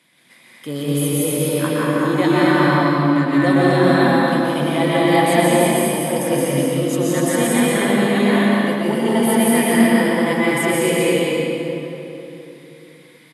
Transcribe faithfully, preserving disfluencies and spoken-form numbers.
que a mira una vida en general le hace ofrecer incluso una cena familiar, después de la cena una especie de